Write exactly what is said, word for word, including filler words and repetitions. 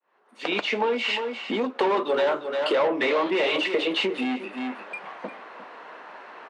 vítimas e o todo, né? Que é o meio ambiente que a gente vive.